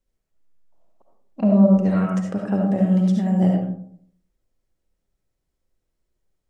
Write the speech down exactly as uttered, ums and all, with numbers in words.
Olabilir artık bakalım ben onu ikna ederim.